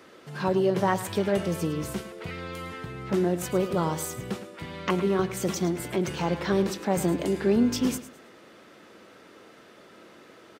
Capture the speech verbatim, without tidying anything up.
cardiovascular disease, promotes weight loss, antioxidants and catechins present in green tea.